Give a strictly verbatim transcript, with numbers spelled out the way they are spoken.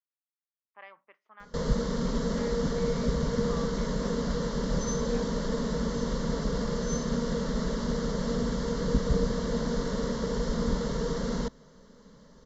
Farei un personaggio